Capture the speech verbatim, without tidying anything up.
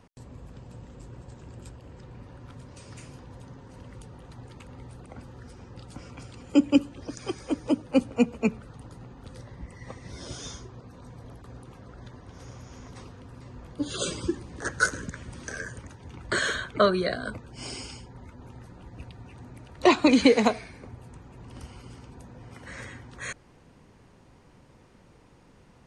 Oh yeah. Oh yeah.